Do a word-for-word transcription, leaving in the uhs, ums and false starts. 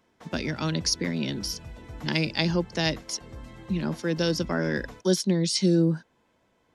about your own experience. And I, I hope that, you know, for those of our listeners who